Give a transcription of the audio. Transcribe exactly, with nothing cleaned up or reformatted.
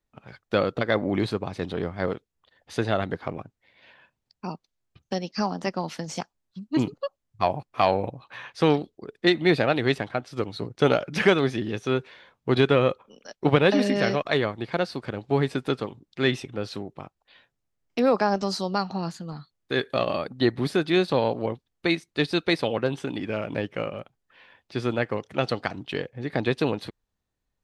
的大概五六十八线左右，还有剩下的还没看完。好，等你看完再跟我分享。嗯，好好哦，so，诶，没有想到你会想看这种书，真的，这个东西也是，我觉得我本来就心想说，呃，哎呦，你看的书可能不会是这种类型的书吧？因为我刚刚都说漫画是吗？对，呃，也不是，就是说我被，就是被说我认识你的那个，就是那个那种感觉，就感觉这种书